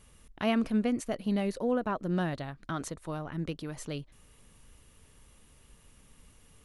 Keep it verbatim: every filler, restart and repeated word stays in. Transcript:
"I am convinced that he knows all about the murder," answered Foyle ambiguously.